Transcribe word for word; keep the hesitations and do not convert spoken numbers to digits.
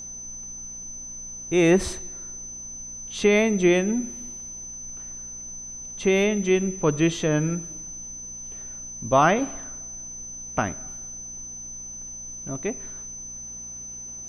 is change in change in position by time. Okay.